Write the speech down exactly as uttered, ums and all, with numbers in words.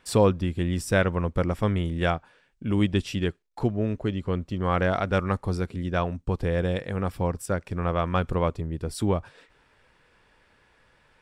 soldi che gli servono per la famiglia, lui decide comunque di continuare a dare una cosa che gli dà un potere e una forza che non aveva mai provato in vita sua.